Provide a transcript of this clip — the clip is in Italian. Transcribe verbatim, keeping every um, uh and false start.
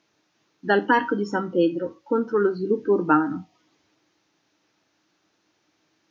Dal Parco di San Pedro contro lo sviluppo urbano.